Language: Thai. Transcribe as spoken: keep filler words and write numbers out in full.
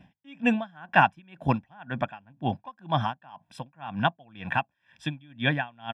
อีกหนึ่งมหากาพย์ที่ไม่ควรพลาดโดยประการทั้งปวงก็คือมหากาพย์สงครามนโปเลียนครับซึ่งยืดเยื้อยาวนาน